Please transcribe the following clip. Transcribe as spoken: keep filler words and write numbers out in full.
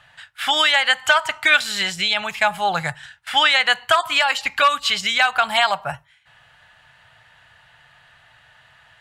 Voel jij dat dat de cursus is die je moet gaan volgen? Voel jij dat dat de juiste coach is die jou kan helpen?